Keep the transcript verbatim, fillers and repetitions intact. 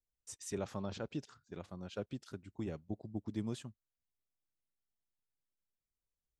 C'est c'est la fin d'un chapitre. C'est la fin d'un chapitre. Du coup, il y a beaucoup, beaucoup d'émotions.